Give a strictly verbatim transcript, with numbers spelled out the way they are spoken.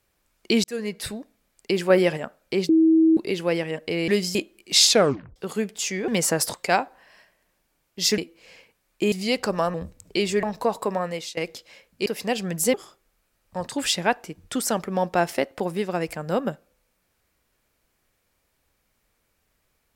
Et je donnais tout, et je voyais rien. Et je et je voyais rien. Et levier chaud, rupture, mais ça se trouve cas, je l'ai. Et je vivais comme un non. Et je l'ai encore comme un échec. Et au final, je me disais, on trouve, Chéra, t'es tout simplement pas faite pour vivre avec un homme.